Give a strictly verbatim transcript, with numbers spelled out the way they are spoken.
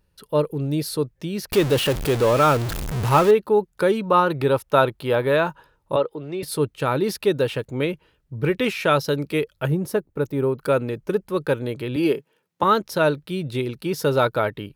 और उन्नीस सौ तीस के दशक के दौरान भावे को कई बार गिरफ्तार किया गया और उन्नीस सौ चालीस के दशक में ब्रिटिश शासन के अहिंसक प्रतिरोध का नेतृत्व करने के लिए पाँच साल की जेल की सजा काटी।